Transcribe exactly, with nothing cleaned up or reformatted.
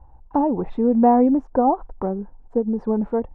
"I wish you would marry Miss Garth, brother," said Miss Winifred.